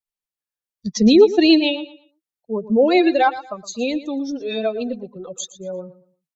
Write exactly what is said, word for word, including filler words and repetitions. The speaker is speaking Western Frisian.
De toanielferiening koe it moaie bedrach fan tsien tûzen euro yn de boeken opskriuwe.